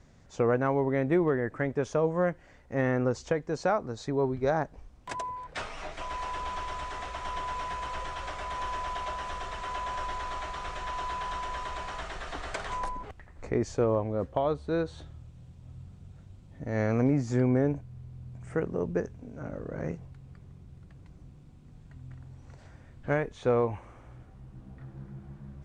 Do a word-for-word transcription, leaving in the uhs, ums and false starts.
So right now what we're going to do, we're going to crank this over and let's check this out. Let's see what we got. Okay, so I'm going to pause this and let me zoom in for a little bit. All right. All right, so